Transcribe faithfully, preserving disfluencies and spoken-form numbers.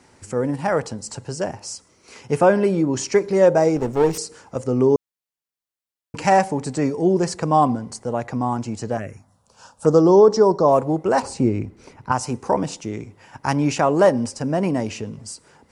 for an inheritance to possess. If only you will strictly obey the voice of the Lord, and be careful to do all this commandment that I command you today. For the Lord your God will bless you, as he promised you, and you shall lend to many nations,